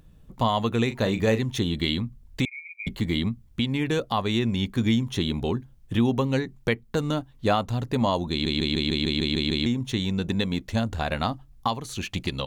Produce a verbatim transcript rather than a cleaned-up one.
പാവകളെ കൈകാര്യം ചെയ്യുകയും തീയ്ക്കുകയും പിന്നീട് അവയെ നീക്കുകയും ചെയ്യുമ്പോൾ രൂപങ്ങൾ പെട്ടെന്ന് യാഥാർത്ഥ്യമാവുകയും ചെയ്യുന്നതിന്റെ മിഥ്യാധാരണ അവർ സൃഷ്ടിക്കുന്നു.